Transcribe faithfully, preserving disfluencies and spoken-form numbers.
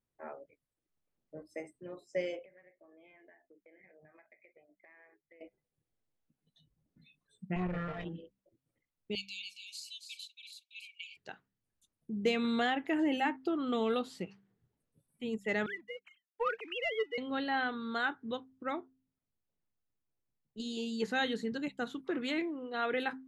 Ahora. Entonces, no sé qué me recomiendas. ¿Tú tienes alguna marca que te encante? Ay, mira, te voy a ser súper, súper, súper honesta. De marcas de lacto no lo sé, sinceramente. Porque mira, yo tengo la MacBook Pro y, o sea, yo siento que está súper bien, abre las